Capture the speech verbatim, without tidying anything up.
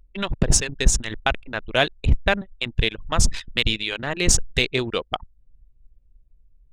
pinos presentes en el Parque Natural están entre los más meridionales de Europa.